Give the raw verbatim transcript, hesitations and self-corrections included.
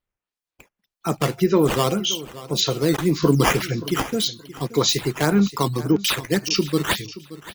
A partir d'aleshores, els serveis d'informació franquistes el classificaren com a grup secret subversiu.